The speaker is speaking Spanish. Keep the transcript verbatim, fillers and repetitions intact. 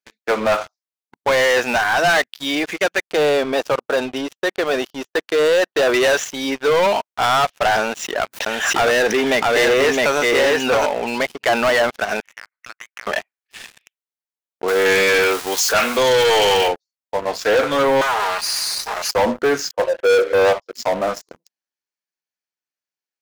¿Qué onda? Pues nada, aquí fíjate que me sorprendiste que me dijiste que te habías ido a Francia. Francia. A ver, dime, a ¿qué ver, dime, estás ¿qué haciendo? Es un mexicano allá en Francia. Platícame. Pues buscando conocer nuevos horizontes, conocer nuevas personas,